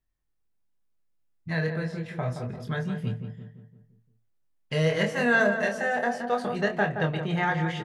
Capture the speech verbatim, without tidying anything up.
É, depois a gente fala sobre isso, mas enfim. É, essa, era, essa é a situação. E detalhe, também tem reajuste